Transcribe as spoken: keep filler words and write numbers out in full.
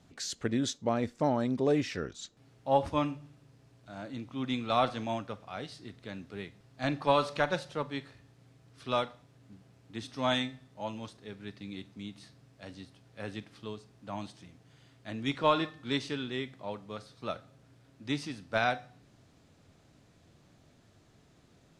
produced by thawing glaciers. Often, uh, including large amount of ice, it can break and cause catastrophic flood, destroying almost everything it meets as it, as it flows downstream. And we call it glacial lake outburst flood. This is bad